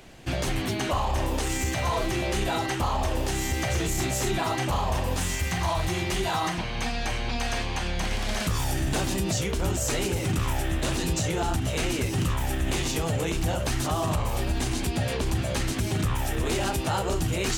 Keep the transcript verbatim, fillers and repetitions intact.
Balls, all you need are balls. three sixty are balls, all you need are. Nothing too prosaic, nothing too archaic. Here's your wake-up call. We are Bible Cage